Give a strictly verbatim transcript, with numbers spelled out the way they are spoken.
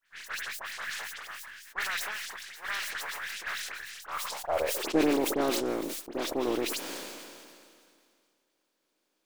care lucrează de acolo.